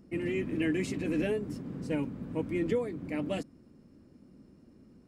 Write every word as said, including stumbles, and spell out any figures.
Introduce you to the Duns. So hope you enjoy. God bless.